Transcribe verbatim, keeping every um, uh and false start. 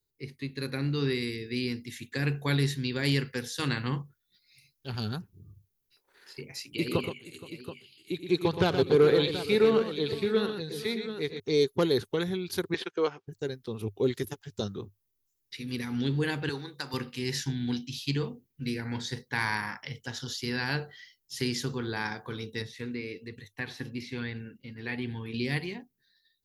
estoy tratando de, de identificar cuál es mi buyer persona, ¿no? Ajá. Sí, así que y, ahí, con, ahí, y, ahí, y, y contame, pero el giro, el giro en sí, eh, eh, ¿cuál es? ¿Cuál es el servicio que vas a prestar entonces? ¿O el que estás prestando? Sí, mira, muy buena pregunta porque es un multigiro, digamos, esta, esta sociedad se hizo con la, con la intención de, de prestar servicio en, en el área inmobiliaria,